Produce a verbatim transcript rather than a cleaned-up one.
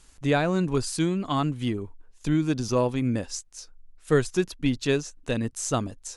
The island was soon on view through the dissolving mists, first its beaches, then its summits.